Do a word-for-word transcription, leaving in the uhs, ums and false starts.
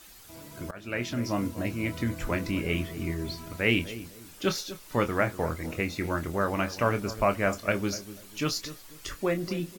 Congratulations on making it to twenty-eight years of age. Just for the record, in case you weren't aware, when I started this podcast, I was just twenty